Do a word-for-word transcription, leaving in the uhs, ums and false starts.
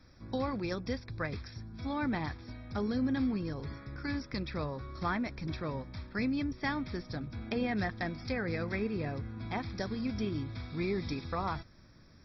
four-wheel disc brakes, floor mats, aluminum wheels, cruise control, climate control, premium sound system, A M F M stereo radio, F W D, rear defrost.